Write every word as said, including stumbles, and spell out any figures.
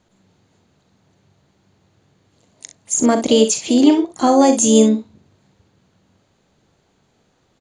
смотреть фильм аладдин